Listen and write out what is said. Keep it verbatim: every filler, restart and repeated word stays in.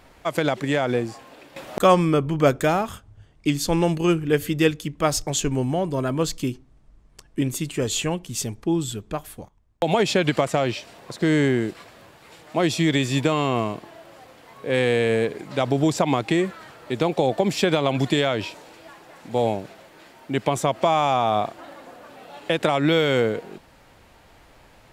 On va faire la prière à l'aise. Comme Boubacar, ils sont nombreux les fidèles qui passent en ce moment dans la mosquée. Une situation qui s'impose parfois. Bon, moi, je cherche de passage parce que moi, je suis résident euh, d'Abobo Samaké et donc comme je suis dans l'embouteillage, bon, ne pensant pas être à l'heure